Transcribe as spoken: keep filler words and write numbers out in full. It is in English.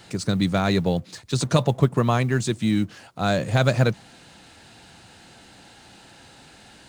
It's going to be valuable. Just a couple quick reminders. If you uh, haven't had a